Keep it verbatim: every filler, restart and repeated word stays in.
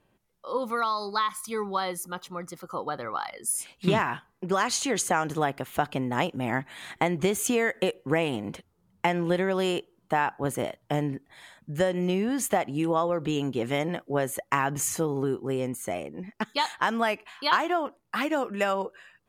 overall last year was much more difficult weather-wise. Yeah. Last year sounded like a fucking nightmare. And this year it rained. And literally that was it. And the news that you all were being given was absolutely insane. Yep. I'm like, yep. I don't I don't know